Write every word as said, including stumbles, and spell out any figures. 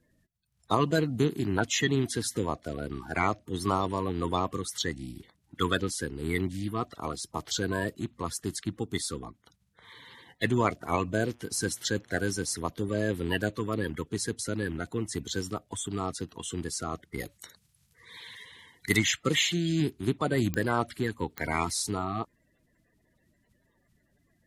Albert byl i nadšeným cestovatelem, rád poznával nová prostředí. Dovedl se nejen dívat, ale spatřené i plasticky popisovat. Eduard Albert, sestře Tereze Svatové, v nedatovaném dopise psaném na konci března osmnáct set osmdesát pět. Když prší, vypadají Benátky jako krásná